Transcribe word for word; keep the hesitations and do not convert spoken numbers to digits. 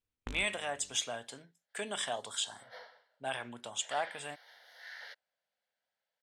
Meerderheidsbesluiten kunnen geldig zijn, maar er moet dan sprake zijn